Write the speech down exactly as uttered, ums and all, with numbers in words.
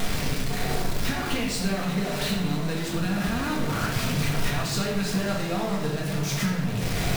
How canst thou help him that is without power? How savest thou the arm that hath no strength?